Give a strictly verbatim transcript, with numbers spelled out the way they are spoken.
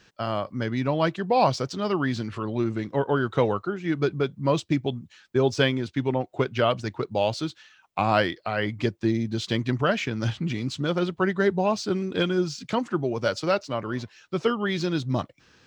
Uh, maybe you don't like your boss. That's another reason for leaving, or, or your coworkers. You, but, but most people, the old saying is people don't quit jobs, they quit bosses. I, I get the distinct impression that Gene Smith has a pretty great boss and, and is comfortable with that. So that's not a reason. The third reason is money.